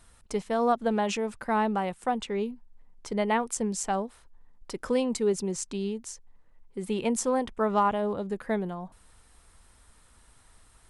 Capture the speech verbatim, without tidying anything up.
to fill up the measure of crime by effrontery, to denounce himself, to cling to his misdeeds, is the insolent bravado of the criminal.